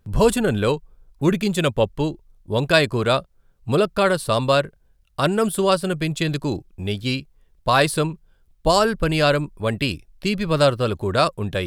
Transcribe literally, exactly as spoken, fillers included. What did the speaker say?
భోజనంలో ఉడికించిన పప్పు, వంకాయ కూర, ములక్కాడ సాంబార్, అన్నం సువాసన పెంచేందుకు నెయ్యి, పాయసం, పాల్ పనియారం వంటి తీపి పదార్థాలు కూడా ఉంటాయి.